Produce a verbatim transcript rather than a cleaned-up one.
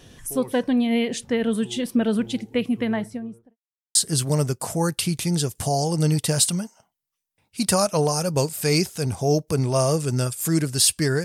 Съответно, ние ще разучи, сме разучили техните най-силни страни. Is one of the core teachings of Paul in the New Testament. He taught a lot about faith and hope and love and the fruit of the Spirit.